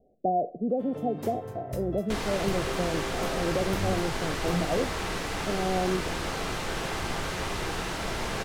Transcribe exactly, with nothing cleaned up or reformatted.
but he doesn't quite get there, and he doesn't quite understand that, and he doesn't quite understand her life, and